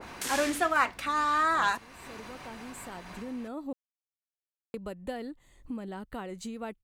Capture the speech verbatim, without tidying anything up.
อรุณสวัสดิ์ค่ะसर्व काही साध्य न होण्याबद्दल मला काळजी वाटते